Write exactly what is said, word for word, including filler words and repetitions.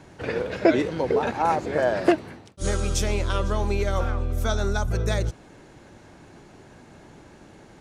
Hit him on my iPad. Mary Jane, I'm Romeo. Fell in love with that.